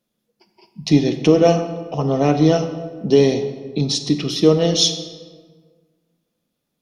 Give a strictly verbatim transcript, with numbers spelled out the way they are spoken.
Directora Honoraria de Instituciones